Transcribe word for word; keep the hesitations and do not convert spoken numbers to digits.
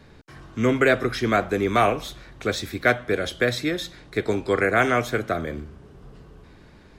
Nombre aproximat d'animals classificat per espècies que concorreran al certamen.